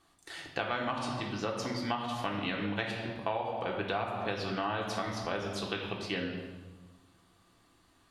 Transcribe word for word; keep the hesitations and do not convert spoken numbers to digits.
Dabei macht sich die Besatzungsmacht von ihrem rechten Brauch, bei Bedarf Personal zwangsweise zu rekrutieren.